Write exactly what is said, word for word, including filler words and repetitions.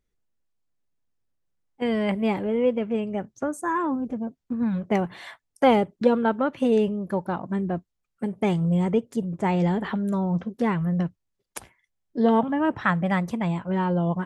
เออเนี่ยไม่ได้แต่เพลงแบบเศร้าๆมีแต่แบบอือหือแต่ว่าแต่ยอมรับว่าเพลงเก่าๆมันแบบมันแต่งเนื้อได้กินใจแล้วทำนองทุกอย่างมันแบบร้องไม่ว่าผ่านไปนานแค่ไหนอะเวลาร้อง